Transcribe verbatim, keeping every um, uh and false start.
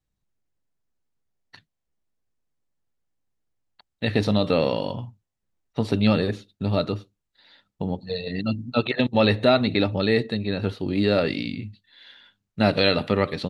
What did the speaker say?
Es que son otros, son señores los gatos. Como que no, no quieren molestar ni que los molesten, quieren hacer su vida y nada que ver a los perros que son